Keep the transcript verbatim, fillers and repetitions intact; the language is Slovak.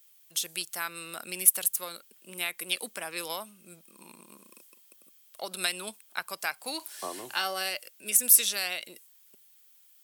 že by tam ministerstvo nejak neupravilo odmenu ako takú, áno. Ale myslím si, že